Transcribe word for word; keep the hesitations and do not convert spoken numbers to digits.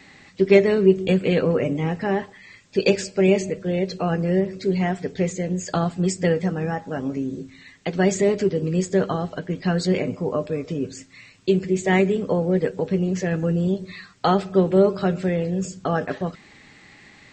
together with F A O and NACA, to express the great honor to have the presence of Mister Thamarat Wangli, advisor to the Minister of Agriculture and Cooperatives, in presiding over the opening ceremony of Global Conference on